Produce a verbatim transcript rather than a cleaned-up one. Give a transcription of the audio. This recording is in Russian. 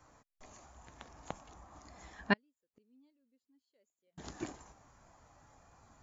Алиса, ты меня любишь на счастье.